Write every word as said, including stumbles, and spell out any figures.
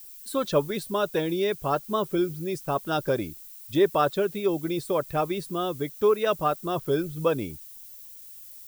ઓગણીસસો છવ્વીસમાં તેણીએ ફાતમા ફિલ્મ્સની સ્થાપના કરી, જે પાછળથી ઓગણીસસો અઠ્ઠાવીસમાં વિક્ટોરિયા ફાતમા ફિલ્મ્સ બની.